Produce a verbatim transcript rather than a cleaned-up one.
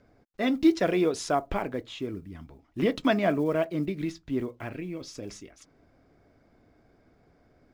En tich ariyo sa apar gachiel odhiambo. Liet manie alwora en digris piero ariyo Celsius.